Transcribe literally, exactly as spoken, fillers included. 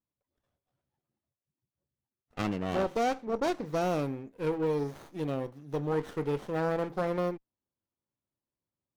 On and off. Well, back, well, back then, it was, you know, the more traditional unemployment.